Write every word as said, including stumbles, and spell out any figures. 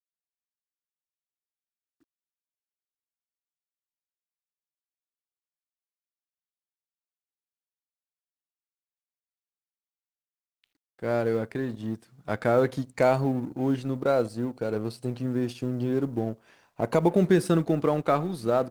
Cara, eu acredito. Acaba que carro hoje no Brasil, cara, você tem que investir um dinheiro bom. Acaba compensando comprar um carro usado.